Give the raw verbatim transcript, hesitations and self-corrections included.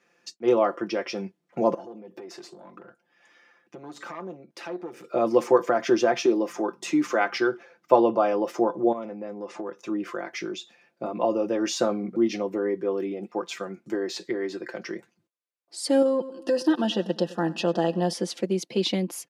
malar projection, while the whole midface is longer. The most common type of uh, Lefort fracture is actually a Lefort two fracture, followed by a Lefort one and then Lefort three fractures, um, although there's some regional variability in reports from various areas of the country. So there's not much of a differential diagnosis for these patients.